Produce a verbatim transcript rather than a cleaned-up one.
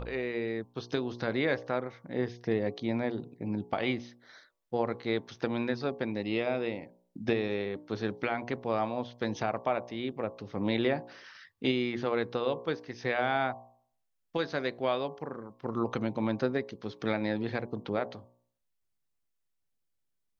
eh, pues te gustaría estar este, aquí en el, en el país, porque pues también de eso dependería de, de pues el plan que podamos pensar para ti, para tu familia, y sobre todo pues que sea pues adecuado por, por lo que me comentas de que pues planeas viajar con tu gato.